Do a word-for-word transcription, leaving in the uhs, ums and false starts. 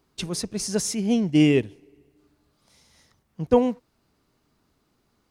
você precisa se render. Então,